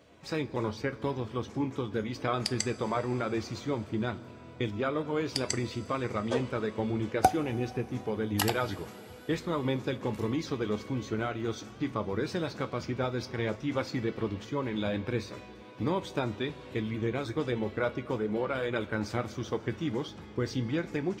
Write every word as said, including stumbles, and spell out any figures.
En conocer todos los puntos de vista antes de tomar una decisión final. El diálogo es la principal herramienta de comunicación en este tipo de liderazgo. Esto aumenta el compromiso de los funcionarios y favorece las capacidades creativas y de producción en la empresa. No obstante, el liderazgo democrático demora en alcanzar sus objetivos, pues invierte mucho